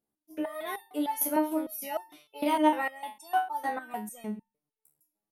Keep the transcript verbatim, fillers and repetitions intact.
plana i la seva funció era de garatge o de magatzem.